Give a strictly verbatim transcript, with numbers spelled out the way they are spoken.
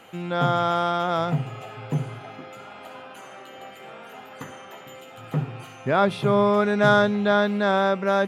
Yashodanandana